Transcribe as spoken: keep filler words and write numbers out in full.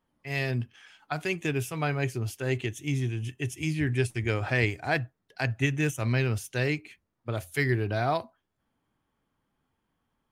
And I think that if somebody makes a mistake, it's easy to, it's easier just to go, hey, I, I did this, I made a mistake, but I figured it out.